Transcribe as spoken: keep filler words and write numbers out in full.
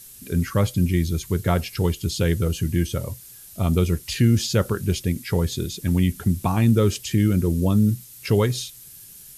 and trust in Jesus with God's choice to save those who do so. Um, those are two separate, distinct choices. And when you combine those two into one choice,